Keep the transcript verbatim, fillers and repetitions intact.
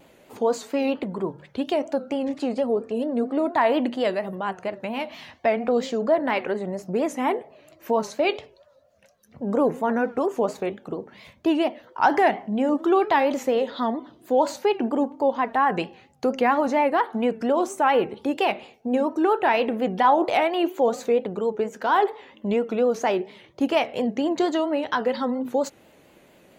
Phosphate group, ठीक है। तो तीन चीज़ें होती हैं न्यूक्लियोटाइड की अगर हम बात करते हैं, pentose sugar, nitrogenous base and phosphate group, one और टू फॉस्फेट ग्रुप, ठीक है। अगर न्यूक्लियोटाइड से हम फॉस्फेट ग्रुप को हटा दें तो क्या हो जाएगा, न्यूक्लियोसाइड, ठीक है। Nucleotide without any phosphate group is called nucleoside, ठीक है। इन तीन चीज़ों में अगर हम